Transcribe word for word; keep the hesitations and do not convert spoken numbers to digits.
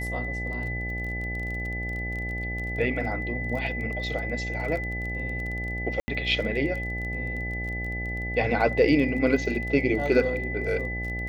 اسمع نصب العالم. دايما عندهم واحد من اسرع الناس في العالم مم. وفي امريكا الشماليه، مم. يعني عدائين ان هم الناس اللي بتجري وكده ايوه في ايوه ال- بالظبط.